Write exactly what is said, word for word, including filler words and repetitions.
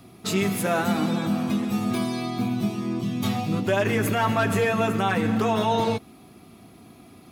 Ну, Дарья, знамо дело, знает толк.